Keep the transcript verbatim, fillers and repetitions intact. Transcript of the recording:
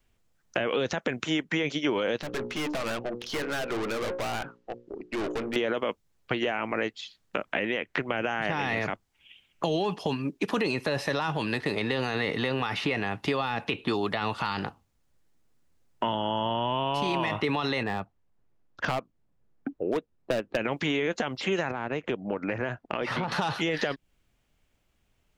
แต่เออถ้าเป็นพี่พี่ยังคิดอยู่เออถ้าเป็นพี่ตอนนั้นคงเครียดน่าดูนะแบบว่าอยู่คนเดียวแล้วแบบพยายามอะไรไอ้นี่ขึ้นมาได้นะครับโอ้ผมพูดถึงอินเตอร์สเตลล่าผมนึกถึงไอ้เรื่องนั้นเลยเรื่องมาเชียนนะครับที่ว่าติดอยู่ดาวอังคารอ่ะอ๋อที่แมตติมอนเล่นนะครับครับโอ้แต่แต่น้องพีก็จำชื่อดาราได้เกือบหมดเลยนะเอาจริงพี่ยังจำ